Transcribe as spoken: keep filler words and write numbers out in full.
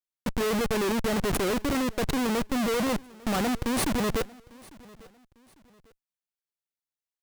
தேர்வுகளில் எனது செயல்திறனை பற்றி நினைக்கும் போது மனம் பேசுகிறது.